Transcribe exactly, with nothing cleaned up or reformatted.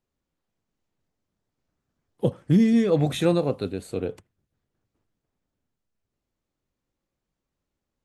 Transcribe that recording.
あ、ええあ、僕知らなかったです、それ。